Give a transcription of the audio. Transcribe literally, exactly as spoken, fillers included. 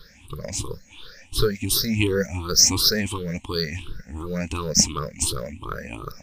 also. So you can see here, uh, so say if I want to play, or I want to download some Mountain Sound by uh,